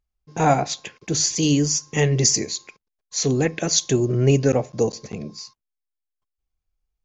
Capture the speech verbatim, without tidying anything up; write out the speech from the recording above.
asked to cease and desist, so let us do neither of those things.